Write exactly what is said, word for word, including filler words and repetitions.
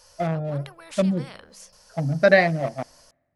เอ่อ I wonder where ส she มุด lives. ของนักแสดงเหรอครับ?